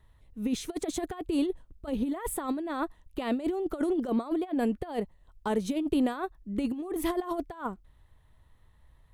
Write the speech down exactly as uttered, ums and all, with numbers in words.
विश्वचषकातील पहिला सामना कॅमेरूनकडून गमावल्यानंतर अर्जेंटिना दिङ्गमूढ झाला होता.